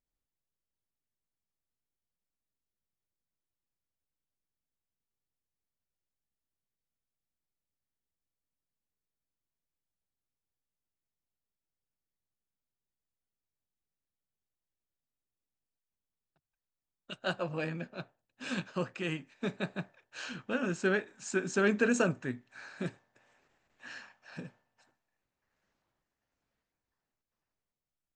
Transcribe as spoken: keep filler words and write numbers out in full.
Ah, bueno, ok. Bueno, se ve, se, se ve interesante.